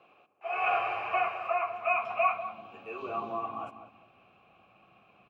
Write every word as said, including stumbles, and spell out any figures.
The new Elma